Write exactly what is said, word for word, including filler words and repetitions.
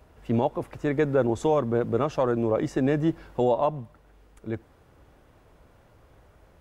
في مواقف كتير جدا وصور بنشعر انه رئيس النادي هو اب